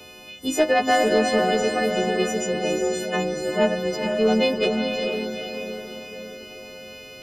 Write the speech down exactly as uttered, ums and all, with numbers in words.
Y se trata de los hombres de